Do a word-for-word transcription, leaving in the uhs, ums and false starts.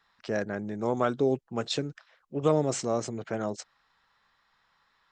Yani hani normalde o maçın uzamaması lazımdı penaltı.